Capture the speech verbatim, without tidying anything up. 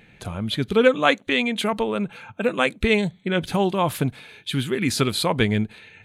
time. She goes, but I don't like being in trouble and I don't like being, you know, told off. And she was really sort of sobbing. And